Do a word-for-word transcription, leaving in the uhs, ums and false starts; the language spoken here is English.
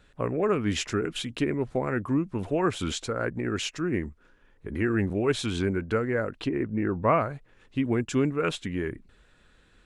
On one of these trips, he came upon a group of horses tied near a stream, and hearing voices in a dugout cave nearby, he went to investigate.